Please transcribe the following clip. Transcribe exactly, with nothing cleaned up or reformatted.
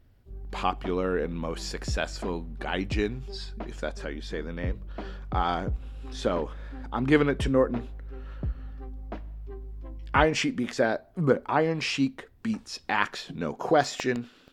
popular and most successful gaijins, if that's how you say the name. Uh, so I'm giving it to Norton. Iron Sheik beats at, but Iron Sheik beats Axe, no question.